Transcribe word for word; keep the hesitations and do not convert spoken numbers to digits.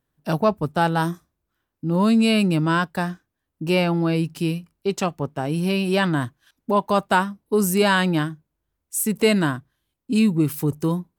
ekwupụtala na onye enyemaka ga-enwe ike ịchọpụta ihe yana kpọkọta ozi anya site na igwefoto